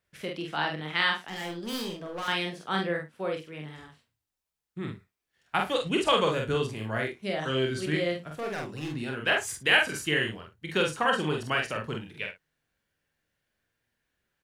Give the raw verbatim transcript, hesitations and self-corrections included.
fifty-five and a half, and I lean the Lions under forty-three and a half. Hmm. I feel we talked about that Bills game, right? Yeah, earlier this we week. Did. I feel like I leaned the under. That's that's a scary one because Carson Wentz might start putting it together.